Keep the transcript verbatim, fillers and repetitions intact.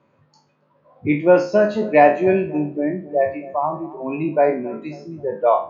It was such a gradual movement that he found it only by noticing the dog.